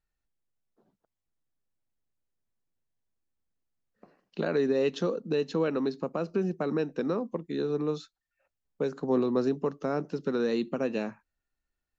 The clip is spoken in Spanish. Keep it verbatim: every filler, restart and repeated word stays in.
Claro, y de hecho, de hecho, bueno, mis papás principalmente, ¿no? Porque ellos son los, pues como los más importantes, pero de ahí para allá.